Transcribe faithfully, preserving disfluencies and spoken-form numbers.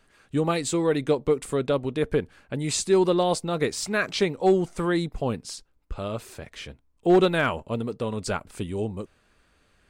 Your mate's already got booked for a double dipping, and you steal the last nugget, snatching all three points. Perfection. Order now on the McDonald's app for your Mc...